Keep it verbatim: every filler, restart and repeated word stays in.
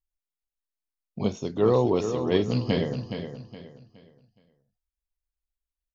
With the girl with the raven hair.